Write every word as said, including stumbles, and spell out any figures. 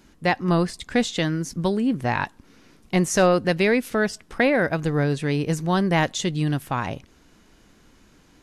that most Christians believe that. And so the very first prayer of the Rosary is one that should unify.